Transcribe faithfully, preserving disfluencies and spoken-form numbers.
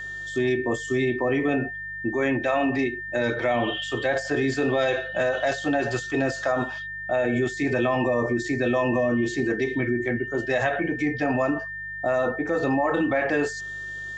sweep or sweep or even going down the uh, ground. So that's the reason why uh, as soon as the spinners come, uh, you see the long off, you see the long on, you see the deep mid wicket, because they're happy to give them one, uh, because the modern batters